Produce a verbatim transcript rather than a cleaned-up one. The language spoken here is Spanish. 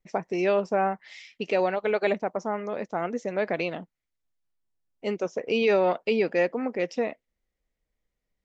fastidiosa y qué bueno que lo que le está pasando, estaban diciendo de Karina. Entonces, y yo, y yo quedé como que, che,